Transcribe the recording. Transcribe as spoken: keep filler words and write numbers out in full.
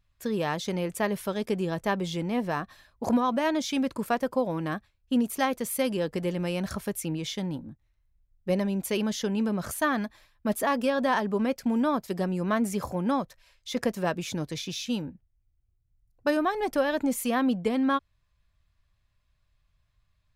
טריה, שנאלצה לפרק את דירתה בז'נבה, וכמו הרבה אנשים בתקופת הקורונה, היא ניצלה את הסגר כדי למיין חפצים ישנים. בין הממצאים השונים במחסן, מצאה גרדה אלבומי תמונות וגם יומן זיכרונות שכתבה בשנות ה-שישים. ביומן מתוארת נסיעה מדנמרק